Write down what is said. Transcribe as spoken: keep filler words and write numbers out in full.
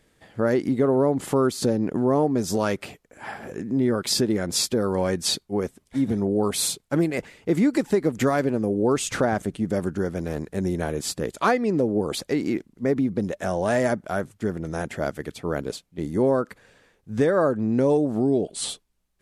right? You go to Rome first, and Rome is like New York City on steroids with even worse. I mean, if you could think of driving in the worst traffic you've ever driven in in the United States, I mean the worst. Maybe you've been to L A. I've, I've driven in that traffic. It's horrendous. New York, there are no rules.